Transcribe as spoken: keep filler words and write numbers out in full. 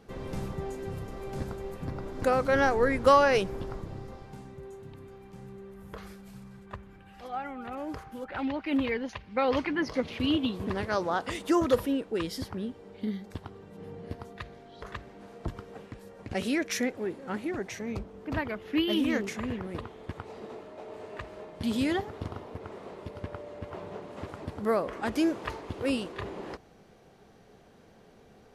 Coconut, where are you going? Oh, I don't know. Look, I'm looking here. This, bro, look at this graffiti. And I got a lot. Yo, the thing. Wait, is this me? I hear a train. Wait, I hear a train. Look at that graffiti. I hear a train. Wait. Do you hear that? Bro, I think. Wait.